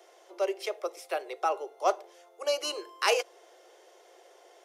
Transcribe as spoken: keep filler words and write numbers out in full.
अन्तरिक्ष प्रतिष्ठान नेपालको गत कुनै दिन आइ